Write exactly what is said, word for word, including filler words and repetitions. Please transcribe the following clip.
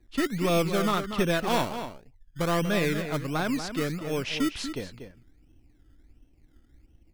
Kid gloves are not kid at all, but are made of lambskin or sheepskin.